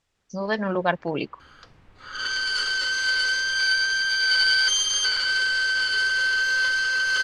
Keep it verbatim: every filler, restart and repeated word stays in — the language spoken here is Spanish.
desnudo en un lugar público.